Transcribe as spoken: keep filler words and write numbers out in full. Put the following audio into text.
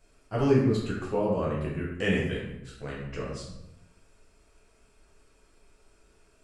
I believe Mister Clawbody can do anything, exclaimed Johnson.